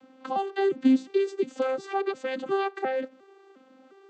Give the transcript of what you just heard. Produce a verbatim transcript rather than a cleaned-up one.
And this is the first episode of Arcade.